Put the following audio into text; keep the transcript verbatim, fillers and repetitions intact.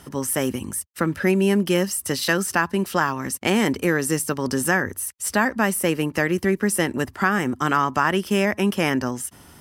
savings. From premium gifts to show-stopping flowers and irresistible desserts, start by saving thirty-three percent with Prime on all body care and candles.